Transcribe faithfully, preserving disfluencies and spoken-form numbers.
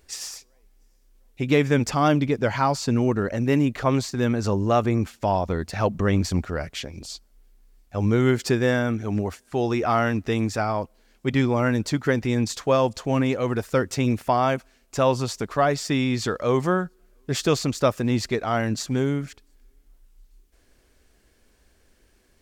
He gave them time to get their house in order, and then he comes to them as a loving father to help bring some corrections. He'll move to them. He'll more fully iron things out. We do learn in two Corinthians twelve twenty over to thirteen five tells us the crises are over. There's still some stuff that needs to get ironed smoothed.